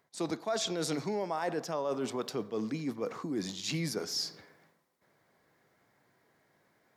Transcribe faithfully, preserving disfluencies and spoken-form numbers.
So the question isn't who am I to tell others what to believe, but who is Jesus?